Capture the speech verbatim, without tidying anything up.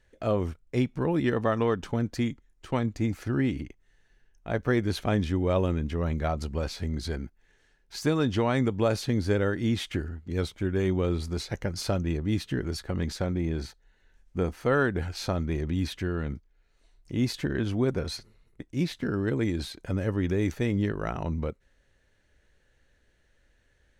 of April, year of our Lord twenty twenty-three. I pray this finds you well and enjoying God's blessings and still enjoying the blessings that are Easter. Yesterday was the second Sunday of Easter. This coming Sunday is the third Sunday of Easter, and Easter is with us. Easter really is an everyday thing year-round, but